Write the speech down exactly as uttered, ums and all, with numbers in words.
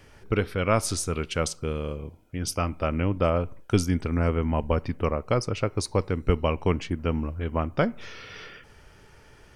prefera să se răcească instantaneu, dar câți dintre noi avem abatitor acasă, așa că scoatem pe balcon și dăm la evantai.